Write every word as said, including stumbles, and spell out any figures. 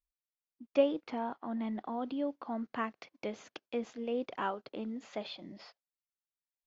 Data on an audio compact disc is laid out in sessions.